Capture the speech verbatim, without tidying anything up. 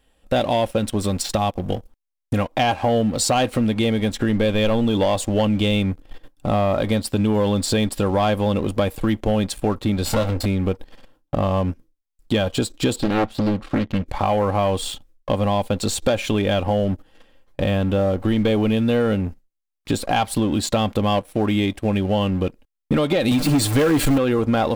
that offense was unstoppable. You know, at home, aside from the game against Green Bay, they had only lost one game uh, against the New Orleans Saints, their rival, and it was by three points, fourteen to seventeen. But um, yeah, just just an absolute freaking powerhouse of an offense, especially at home. And uh, Green Bay went in there and just absolutely stomped them out forty-eight twenty-one. But, you know, again, he's, he's very familiar with Matt